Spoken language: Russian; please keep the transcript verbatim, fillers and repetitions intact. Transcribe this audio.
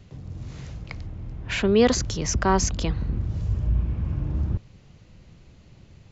шумерские сказки